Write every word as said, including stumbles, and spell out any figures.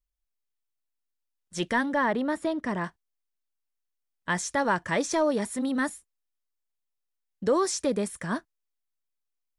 時間がありませんから。明日は会社を休みます。どうしてですか？